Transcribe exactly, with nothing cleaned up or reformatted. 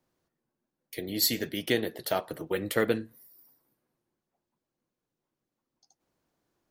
Can you see the beacon at the top of the wind turbine?